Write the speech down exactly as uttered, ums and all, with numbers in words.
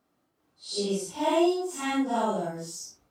She's paying ten dollars.